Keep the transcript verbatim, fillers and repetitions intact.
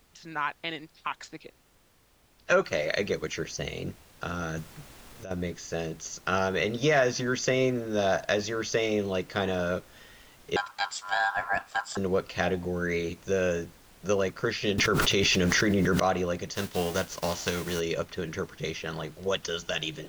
It's not an intoxicant. Okay, I get what you're saying. Uh, that makes sense. Um, and yeah, as you were saying that, as you were saying, like kind of, that's the I read that's into what category the the like Christian interpretation of treating your body like a temple. That's also really up to interpretation. Like, what does that even